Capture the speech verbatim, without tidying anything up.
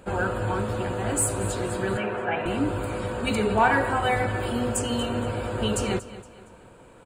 work on campus, which is really exciting. We do watercolor, painting, painting